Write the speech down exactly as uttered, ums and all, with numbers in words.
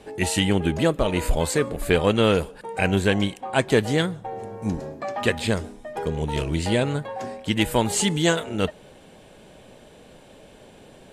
Essayons de bien parler français pour faire honneur à nos amis acadiens, ou cadjiens, comme on dit en Louisiane, qui défendent si bien notre